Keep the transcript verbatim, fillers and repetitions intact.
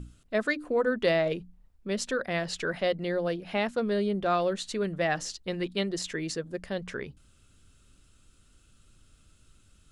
Every quarter day, Mister Astor had nearly half a million dollars to invest in the industries of the country.